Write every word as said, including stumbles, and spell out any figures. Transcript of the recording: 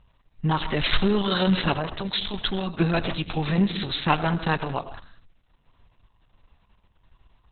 Nach der früheren Verwaltungsstruktur gehörte die Provinz zu Southern Tagalog.